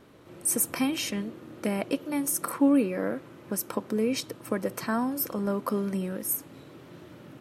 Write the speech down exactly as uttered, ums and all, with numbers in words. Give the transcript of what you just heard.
Suspension, the Ignace Courier, was published for the town's local news.